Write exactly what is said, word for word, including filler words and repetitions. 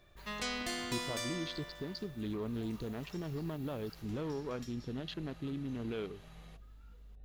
He published extensively on the international human rights law and international criminal law.